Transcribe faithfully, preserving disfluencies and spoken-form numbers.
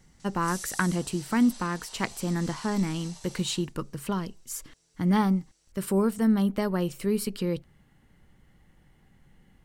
Her bags and her two friends' bags checked in under her name because she'd booked the flights, and then the four of them made their way through security